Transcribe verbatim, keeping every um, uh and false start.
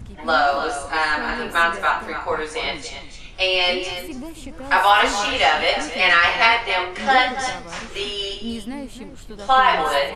lows. Um, I think mine's about three quarters inch. And I bought a sheet of it, and I had them cut the plywood